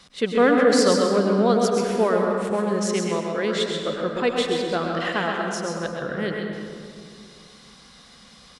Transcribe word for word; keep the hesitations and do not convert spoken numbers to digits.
She'd burned herself more than once before in performing the same operation, but her pipe she was bound to have, and so met her end.